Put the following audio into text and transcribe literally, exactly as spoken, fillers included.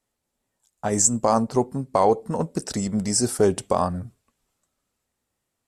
Eisenbahntruppen bauten und betrieben diese Feldbahnen.